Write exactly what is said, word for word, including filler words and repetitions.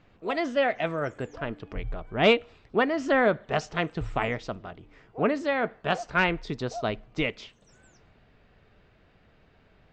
When is there ever a good time to break up, right? When is there a best time to fire somebody? When is there a best time to just like ditch?